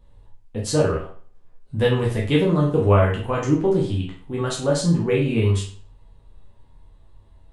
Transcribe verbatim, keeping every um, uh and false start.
et cetera. Then with a given length of wire to quadruple the heat, we must lessen the radiating